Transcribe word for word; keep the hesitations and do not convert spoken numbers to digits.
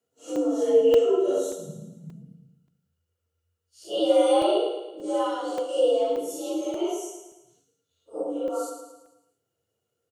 Fuimos a vivir juntos. Y de ahí, ya no sé qué, al siguiente mes, cumplimos